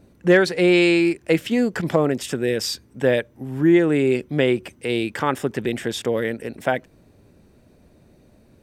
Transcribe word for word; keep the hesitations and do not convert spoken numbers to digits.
There's a a few components to this that really make a conflict of interest story. And in fact,